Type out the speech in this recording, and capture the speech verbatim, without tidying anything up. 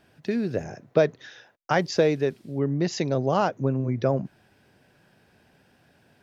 do that. But I'd say that we're missing a lot when we don't